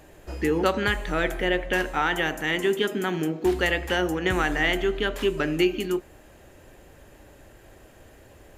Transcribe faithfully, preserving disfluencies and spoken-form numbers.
तो अपना third character आ जाता है जो कि अपना मोको कैरेक्टर होने वाला है, जो कि आपके बंदे की लुक